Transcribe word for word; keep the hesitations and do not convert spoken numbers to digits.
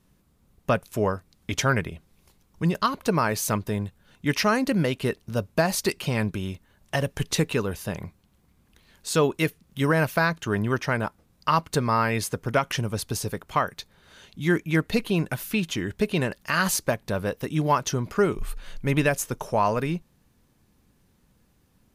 but for eternity. When you optimize something, you're trying to make it the best it can be at a particular thing. So if you ran a factory and you were trying to optimize the production of a specific part, You're you're picking a feature, you're picking an aspect of it that you want to improve. Maybe that's the quality.